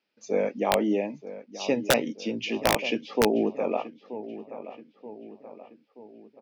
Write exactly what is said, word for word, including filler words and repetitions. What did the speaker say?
则谣言现在已经知道是错误的了。